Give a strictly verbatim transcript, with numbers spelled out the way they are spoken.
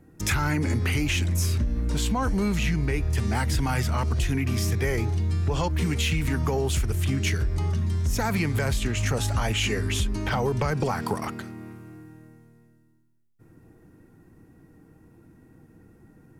time and patience. The smart moves you make to maximize opportunities today will help you achieve your goals for the future. Savvy investors trust iShares, powered by BlackRock.